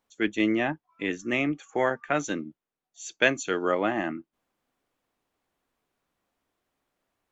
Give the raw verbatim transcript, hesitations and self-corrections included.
Virginia is named for a cousin, Spencer Roane.